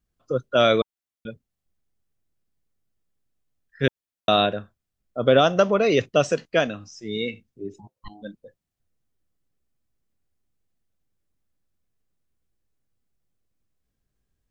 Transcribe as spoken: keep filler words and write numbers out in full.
estaba con... Claro. Ah, pero anda por ahí, está cercano. Sí, sí, sí, totalmente.